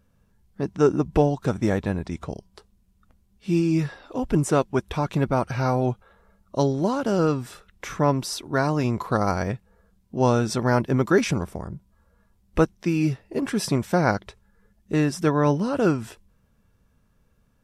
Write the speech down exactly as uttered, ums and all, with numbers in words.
the, the bulk of the identity cult. He opens up with talking about how a lot of Trump's rallying cry was around immigration reform. But the interesting fact is there were a lot of